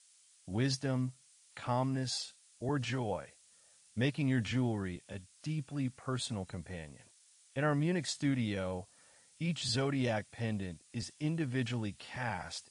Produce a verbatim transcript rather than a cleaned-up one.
wisdom, calmness, or joy, making your jewelry a deeply personal companion. In our Munich studio, each zodiac pendant is individually cast